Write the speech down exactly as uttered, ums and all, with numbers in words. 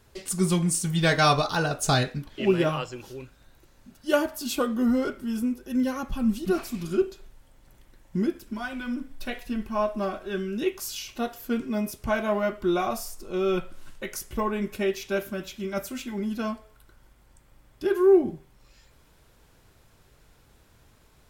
gesungenste Wiedergabe aller Zeiten. Oh ja. Asynchron. Ihr habt sie schon gehört, wir sind in Japan wieder zu dritt. Mit meinem Tag-Team-Partner im nächst stattfindenden Spiderweb Last äh, Exploding Cage Deathmatch gegen Atsushi Onita. Der Drew.